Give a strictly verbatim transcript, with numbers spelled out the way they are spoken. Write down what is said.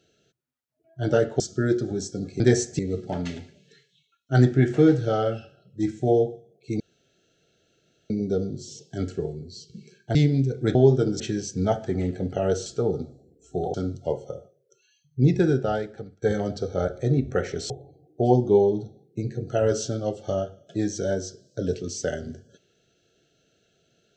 And I called the Spirit of wisdom came upon me. And he preferred her before kingdoms and thrones, and deemed gold and riches nothing in comparison stone for of her. Neither did I compare unto her any precious stone. All gold in comparison of her is as a little sand.